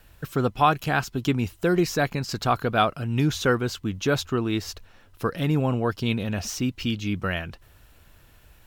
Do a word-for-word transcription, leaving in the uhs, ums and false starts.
for the podcast, but give me thirty seconds to talk about a new service we just released for anyone working in a C P G brand.